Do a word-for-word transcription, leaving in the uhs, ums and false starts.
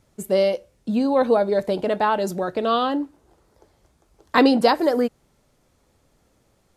that you or whoever you're thinking about is working on, I mean, definitely